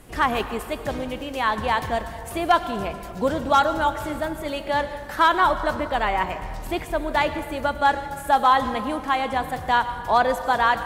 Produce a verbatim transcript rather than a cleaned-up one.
देखा है कि सिख कम्युनिटी ने आगे आकर सेवा की है, गुरुद्वारों में ऑक्सीजन से लेकर खाना उपलब्ध कराया है। सिख समुदाय की सेवा पर सवाल नहीं उठाया जा सकता और इस पर आज